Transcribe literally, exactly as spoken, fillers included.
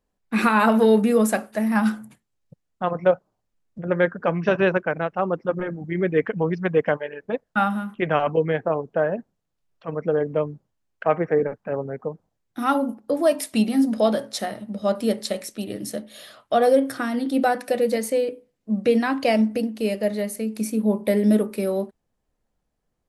हाँ वो भी हो सकता है, हाँ। हाँ मतलब, मतलब मेरे को हमेशा से ऐसा करना था, मतलब मैं मूवी में देखा, मूवीज में देखा मैंने ऐसे हाँ हाँ। कि ढाबों में ऐसा होता है। तो मतलब एकदम काफी सही लगता है वो मेरे को। हाँ वो वो एक्सपीरियंस बहुत अच्छा है, बहुत ही अच्छा एक्सपीरियंस है। और अगर खाने की बात करें, जैसे बिना कैंपिंग के अगर जैसे किसी होटल में रुके हो,